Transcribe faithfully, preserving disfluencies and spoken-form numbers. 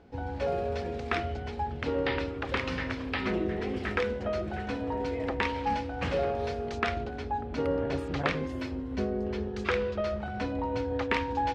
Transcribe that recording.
That's nice.